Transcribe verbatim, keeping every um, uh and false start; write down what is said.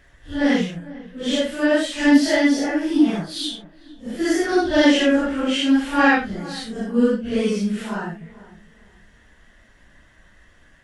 Pleasure, which at first transcends everything else. The physical pleasure of approaching a fireplace with a good blazing fire.